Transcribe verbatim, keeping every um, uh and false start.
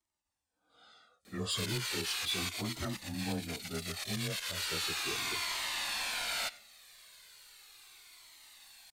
Los oruces se encuentran en vuelo desde junio hasta septiembre.